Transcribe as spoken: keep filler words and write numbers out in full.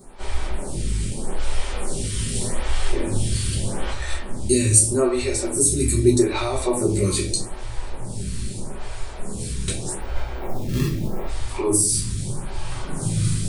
Yes, now we have successfully completed half of the project. Close.